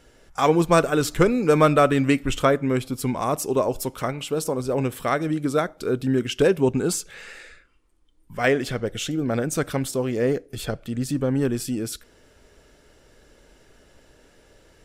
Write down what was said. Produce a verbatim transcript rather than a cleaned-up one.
Aber muss man halt alles können, wenn man da den Weg bestreiten möchte zum Arzt oder auch zur Krankenschwester. Und das ist ja auch eine Frage, wie gesagt, die mir gestellt worden ist. Weil ich habe ja geschrieben in meiner Instagram-Story, ey, ich habe die Lizzie bei mir. Lizzie ist